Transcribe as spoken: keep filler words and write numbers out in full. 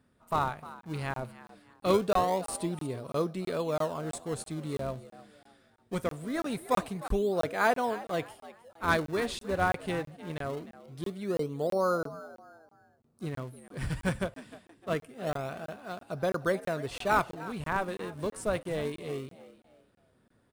five, we have Odol Studio, O D O L underscore studio, with a really fucking cool, like, I don't, like, I wish that I could, you know, give you a more, you know, like, uh, a, a better breakdown of the shop. But we have it. It looks like a, a